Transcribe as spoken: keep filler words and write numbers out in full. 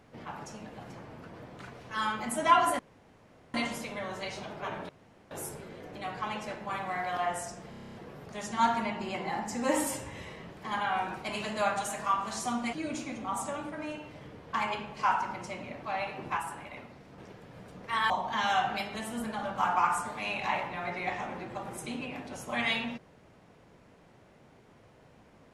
have a team at that time. Um, and so that was an interesting realization of kind of just, you know, coming to a point where I realized there's not going to be an end to this. Um, and even though I've just accomplished something, huge, huge milestone for me, I have to continue. Quite fascinating. Um, uh, I mean, this is another black box for me. I have no idea how to do public speaking. I'm just learning.